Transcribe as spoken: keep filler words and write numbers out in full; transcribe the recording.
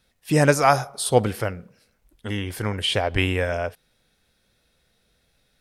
فيها نزعة صوب الفن، الفنون الشعبية،